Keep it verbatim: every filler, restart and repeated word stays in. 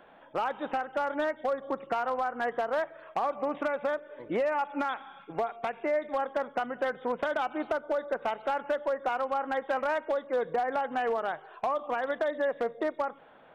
राज्य सरकार ने कोई कुछ कारोबार नहीं कर रहे। और दूसरा सर, ये अपना अड़तीस वर्कर कमिटेड सुसाइड, अभी तक कोई सरकार से कोई कारोबार नहीं चल रहा है, कोई डायलॉग नहीं हो रहा है। और प्राइवेटाइज फिफ्टी परसेंट